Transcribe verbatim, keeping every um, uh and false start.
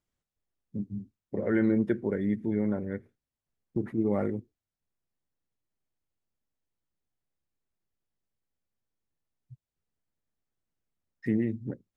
Ujú. Probablemente por ahí pudieron haber surgido algo. Sí,